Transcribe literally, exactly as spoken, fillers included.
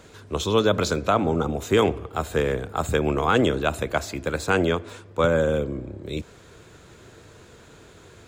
Nosotros ya presentamos una moción hace, hace unos años, ya hace casi tres años, pues... Y